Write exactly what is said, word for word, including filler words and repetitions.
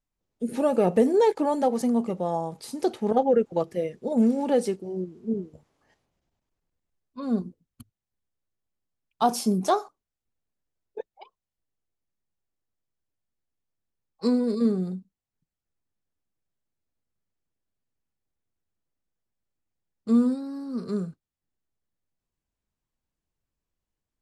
그러니까 야, 맨날 그런다고 생각해봐. 진짜 돌아버릴 것 같아. 어, 우울해지고. 응. 응. 아, 진짜? 응, 응. 음, 응.